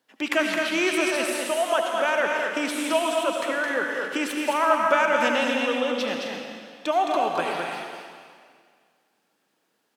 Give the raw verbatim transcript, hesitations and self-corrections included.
Because Jesus is so much better. He's so superior. He's far better than any religion. Don't go back.